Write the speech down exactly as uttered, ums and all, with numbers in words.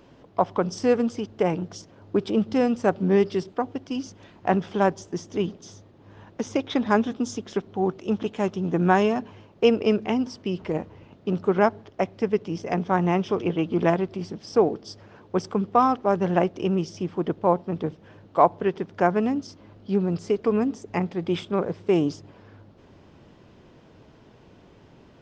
of conservancy tanks, which in turn submerges properties and floods the streets. A Section one hundred six report implicating the Mayor, M M and Speaker in corrupt activities and financial irregularities of sorts was compiled by the late M E C for Department of Cooperative Governance, Human Settlements and Traditional Affairs,